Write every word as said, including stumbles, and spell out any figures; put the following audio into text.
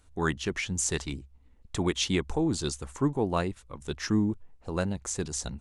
or Egyptian city, to which he opposes the frugal life of the true Hellenic citizen.